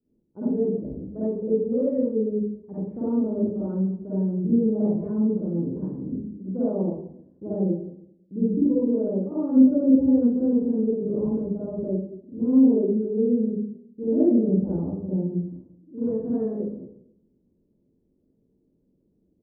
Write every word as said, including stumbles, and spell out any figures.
a good thing. Like, it's literally a trauma response from being let down so many times. So, like, these people who are like, oh, I'm so independent, I'm so independent, I'm going to do it all myself. Like, no, like, you're really, you're hurting yourself, and you're hurt.